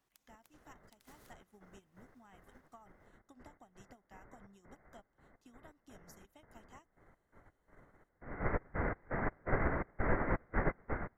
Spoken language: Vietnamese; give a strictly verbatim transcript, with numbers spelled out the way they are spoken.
Cá vi phạm khai thác tại vùng biển nước ngoài vẫn còn, công tác quản lý tàu cá còn nhiều bất cập, thiếu đăng kiểm giấy phép khai thác.